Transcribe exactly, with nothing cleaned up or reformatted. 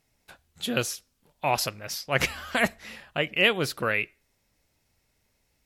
just awesomeness. Like, like it was great.